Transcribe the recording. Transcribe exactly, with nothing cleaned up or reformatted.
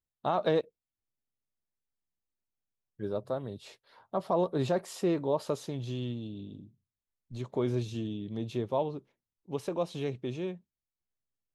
Ah, é, exatamente. Ah, fala, já que você gosta assim de, de coisas de medieval, você gosta de R P G?